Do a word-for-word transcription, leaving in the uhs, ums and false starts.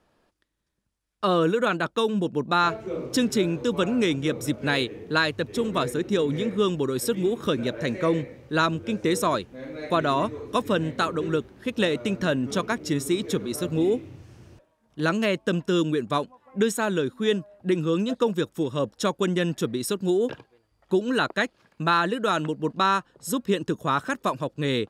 Ở Lữ đoàn Đặc công một một ba, chương trình tư vấn nghề nghiệp dịp này lại tập trung vào giới thiệu những gương bộ đội xuất ngũ khởi nghiệp thành công, làm kinh tế giỏi. Qua đó, góp phần tạo động lực, khích lệ tinh thần cho các chiến sĩ chuẩn bị xuất ngũ. Lắng nghe tâm tư nguyện vọng, đưa ra lời khuyên, định hướng những công việc phù hợp cho quân nhân chuẩn bị xuất ngũ cũng là cách mà Lữ đoàn một một ba giúp hiện thực hóa khát vọng học nghề